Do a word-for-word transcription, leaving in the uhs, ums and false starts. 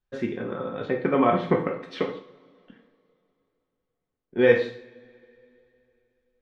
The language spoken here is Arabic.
ماشي، انا عشان كده معلش ما فرقتش. ماشي.